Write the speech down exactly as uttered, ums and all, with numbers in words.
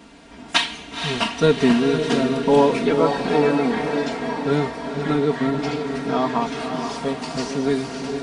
嗯，再点这个出来了。我要不要看一下那个？不用，那个不用。啊好，哎，还是这个。